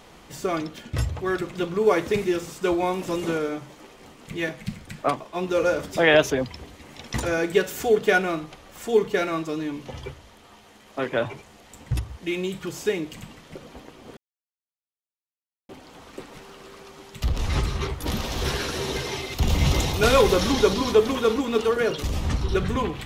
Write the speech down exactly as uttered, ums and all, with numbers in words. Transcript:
side. Where the, the blue, I think, is the ones on the... Yeah. Oh. On the left. Okay, I see him. Uh, get full cannon. Full cannons on him. Okay. They need to sink. No, no, the blue, the blue, the blue, the blue, not the red. The blue.